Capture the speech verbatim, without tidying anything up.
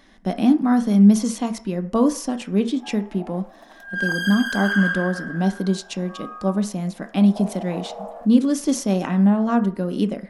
But Aunt Martha and Missus Saxby are both such rigid church people that they would not darken the doors of the Methodist Church at Plover Sands for any consideration. Needless to say, I'm not allowed to go either.